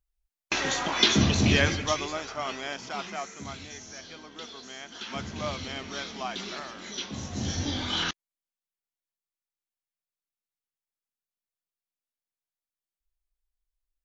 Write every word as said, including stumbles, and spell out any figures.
Yeah, this is Brother Lincoln, man. Shouts out to my niggas at Hiller River, man. Much love, man. Rest life.